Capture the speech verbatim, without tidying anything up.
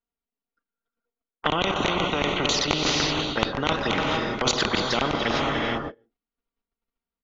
I think they perceived that nothing was to be done and